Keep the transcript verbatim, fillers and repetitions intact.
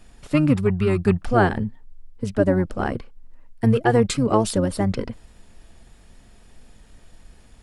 "Think it would be a good plan," his brother replied, and the other two also assented.